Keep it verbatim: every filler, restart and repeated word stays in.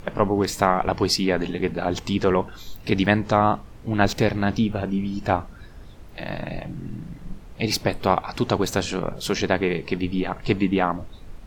È proprio questa la poesia del, che dà il titolo, che diventa un'alternativa di vita eh, rispetto a, a tutta questa società che, che, vivia, che viviamo.